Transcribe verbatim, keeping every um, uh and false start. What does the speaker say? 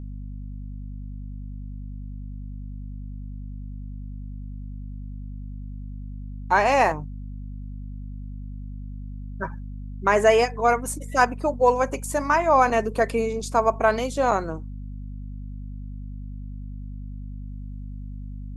Ah, é? Mas aí agora você sabe que o bolo vai ter que ser maior, né, do que aquele que a gente estava planejando.